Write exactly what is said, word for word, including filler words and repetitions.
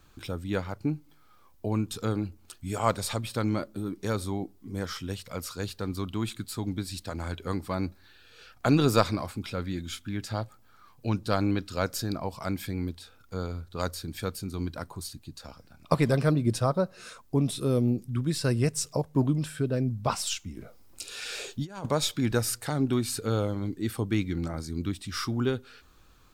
Klavier hatten. Und ähm, ja, das habe ich dann äh, eher so mehr schlecht als recht dann so durchgezogen, bis ich dann halt irgendwann andere Sachen auf dem Klavier gespielt habe und dann mit dreizehn auch anfing mit äh, dreizehn, vierzehn so mit Akustikgitarre dann. Okay, dann kam die Gitarre und ähm, du bist ja jetzt auch berühmt für dein Bassspiel. Ja, Bassspiel, das kam durchs äh, E V B-Gymnasium, durch die Schule.